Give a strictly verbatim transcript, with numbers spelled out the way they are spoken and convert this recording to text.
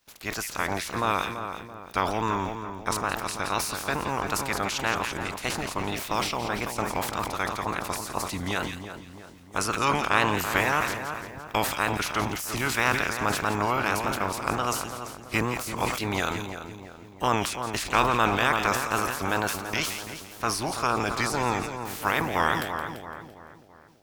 geht es eigentlich immer darum, erstmal etwas herauszufinden und das geht dann schnell auch in die Technik und in die Forschung, da geht es dann oft auch direkt darum, etwas zu optimieren. Also irgendeinen Wert auf einen bestimmten Zielwert, der ist manchmal null, der ist manchmal was anderes, hin zu optimieren. Und ich glaube, man merkt das, also zumindest ich versuche mit diesem Framework